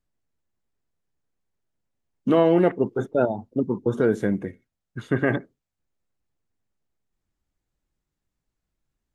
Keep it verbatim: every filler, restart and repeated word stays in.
No, una propuesta, una propuesta decente.